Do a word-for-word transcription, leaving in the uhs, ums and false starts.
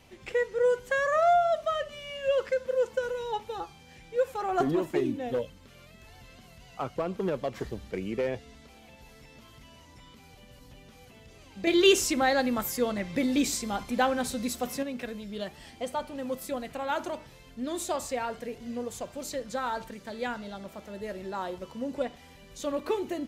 Che brutta roba, Nino, che brutta roba. Io farò la tua io fine. Penso a quanto mi ha fatto soffrire. Bellissima è l'animazione, bellissima, ti dà una soddisfazione incredibile. È stata un'emozione, tra l'altro non so se altri, non lo so, forse già altri italiani l'hanno fatta vedere in live. Comunque sono contentissima.